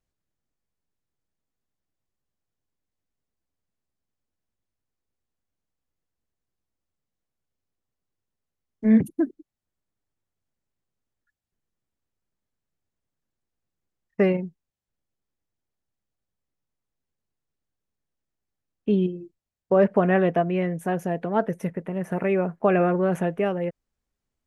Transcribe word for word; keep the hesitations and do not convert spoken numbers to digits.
Mm. Sí, y podés ponerle también salsa de tomate si es que tenés arriba, con la verdura salteada.